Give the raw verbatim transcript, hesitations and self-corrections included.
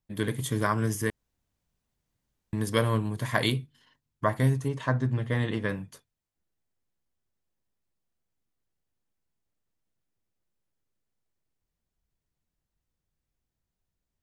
الدوليكتشرز عاملة ازاي، بالنسبة لهم المتاحة ايه. بعد كده تبتدي تحدد مكان الايفنت.